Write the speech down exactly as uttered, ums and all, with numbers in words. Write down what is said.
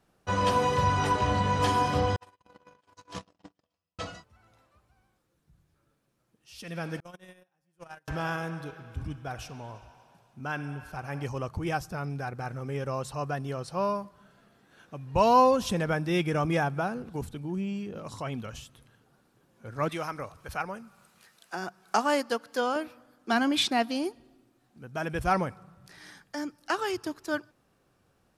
شنوندگان عزیز و ارجمند، درود بر شما. من فرهنگ هولاکویی هستم در برنامه رازها و نیازها. با شنونده گرامی اول گفتگویی خواهیم داشت. رادیو همراه، بفرمایید. آقای دکتر، منو میشنوین؟ بله بفرمایید. آقای دکتر،